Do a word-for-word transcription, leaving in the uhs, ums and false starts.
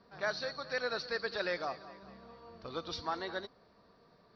कैसे कोई तेरे रास्ते पे चलेगा? तो हज़रत उस्मान ने कहा